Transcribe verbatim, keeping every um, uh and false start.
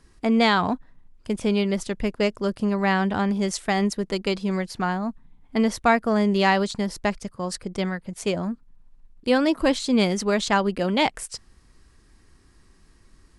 And now," continued Mister Pickwick, looking around on his friends with a good-humoured smile, and a sparkle in the eye which no spectacles could dim or conceal, "the only question is, where shall we go next?"